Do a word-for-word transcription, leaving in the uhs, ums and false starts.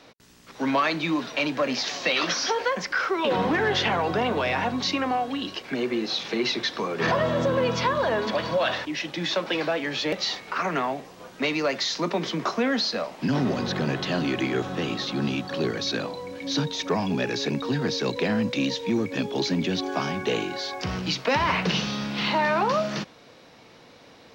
Remind you of anybody's face? Oh, that's cruel. Hey, where is Harold anyway? I haven't seen him all week. Maybe his face exploded. Why doesn't somebody tell him? Like what? You should do something about your zits? I don't know. Maybe, like, slip him some Clearasil. No one's gonna tell you to your face you need Clearasil. Such strong medicine, Clearasil guarantees fewer pimples in just five days. He's back. Harold?